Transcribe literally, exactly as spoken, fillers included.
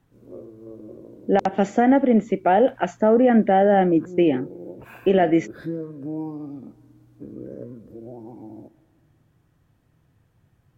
La façana principal està orientada a migdia i la distribució